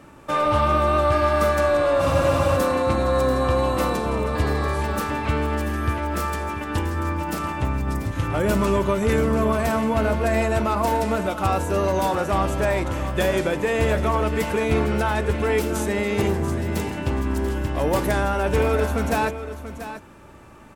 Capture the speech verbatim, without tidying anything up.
I am a local hero, I am what I play, and my home is the castle, always on stage. Day by day I'm gonna be clean, night to break the scenes. Oh, what can I do that's fantastic?